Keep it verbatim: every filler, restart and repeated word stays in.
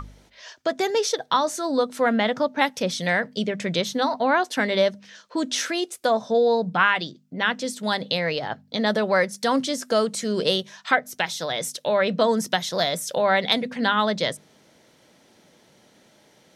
But then they should also look for a medical practitioner, either traditional or alternative, who treats the whole body, not just one area. In other words, don't just go to a heart specialist or a bone specialist or an endocrinologist.